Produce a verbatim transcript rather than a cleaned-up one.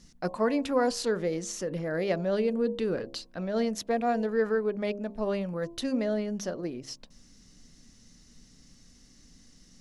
According to our surveys, said Harry, a million would do it. A million spent on the river would make Napoleon worth two millions at least.